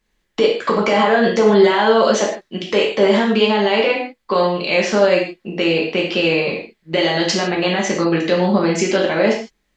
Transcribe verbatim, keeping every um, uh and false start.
te- como que dejaron de un lado, o sea, te, te dejan bien al aire con eso de, de, de que de la noche a la mañana se convirtió en un jovencito otra vez.